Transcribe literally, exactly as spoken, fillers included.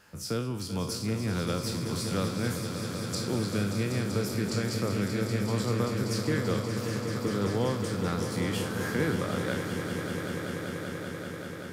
W celu wzmocnienia relacji dwustronnych z uwzględnieniem bezpieczeństwa w regionie Morza Bałtyckiego, które łączy nas dziś chyba jak